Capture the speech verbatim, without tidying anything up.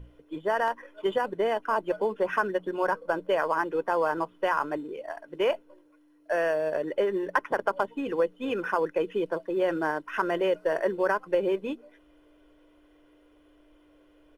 التجارة ديجا بدا قاعد يقوم في حملة المراقبة نتاعو، عنده توا نص ساعة ملي بدا. آه الأكثر تفاصيل وسيم حول كيفية القيام بحملات المراقبة هذه.